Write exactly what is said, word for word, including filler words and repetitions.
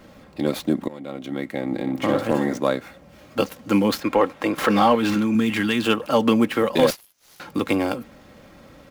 you know, Snoop going down to Jamaica and, and transforming right. his life. But the most important thing for now is the new Major Lazer album, which we're yeah. also looking at.